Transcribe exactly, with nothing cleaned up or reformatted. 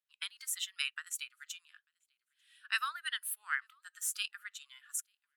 any decision made by the state of Virginia. I've only been informed that the state of Virginia has